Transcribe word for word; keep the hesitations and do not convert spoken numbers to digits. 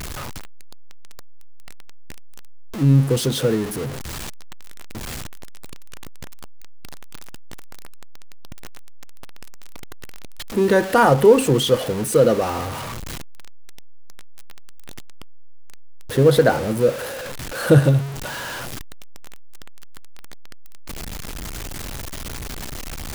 嗯，不是车厘子。应该大多数是红色的吧？苹果是两个字。呵呵。